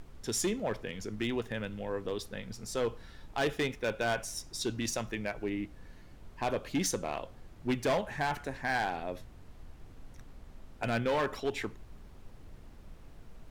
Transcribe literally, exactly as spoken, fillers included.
to see more things and be with him in more of those things. And so I think that that should be something that we have a peace about. We don't have to have, and I know our culture